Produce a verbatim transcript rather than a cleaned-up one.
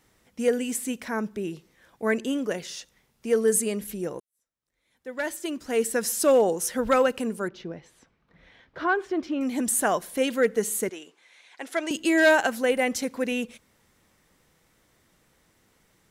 the Elisi Campi, or in English, the Elysian Fields, the resting place of souls heroic and virtuous. Constantine himself favored this city, and from the era of late antiquity,